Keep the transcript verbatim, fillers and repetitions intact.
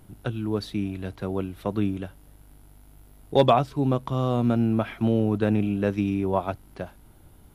الوسيلة والفضيلة وابعثه مقاما محمودا الذي وعدته